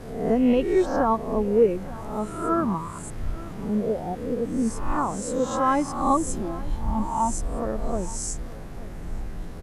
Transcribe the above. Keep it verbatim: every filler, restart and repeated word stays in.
Then make yourself a wig of fur moss and at Ibn's palace, which lies close here, and ask for a place.